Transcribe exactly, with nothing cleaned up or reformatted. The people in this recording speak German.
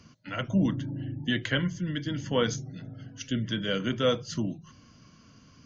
Na gut, wir kämpfen mit den Fäusten, stimmte der Ritter zu.